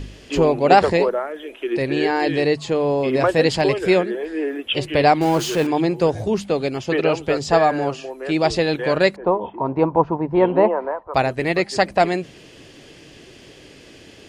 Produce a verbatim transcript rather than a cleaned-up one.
mucho coraje, tenía el derecho de hacer esa elección. Esperamos el momento justo que nosotros pensábamos que iba a ser el correcto, con tiempo suficiente, para tener exactamente